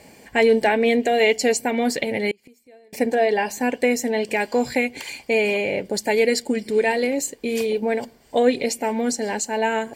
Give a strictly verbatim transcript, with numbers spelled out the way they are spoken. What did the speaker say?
ayuntamiento. De hecho, estamos en el edificio del Centro de las Artes, en el que acoge eh, pues talleres culturales y bueno, hoy estamos en la sala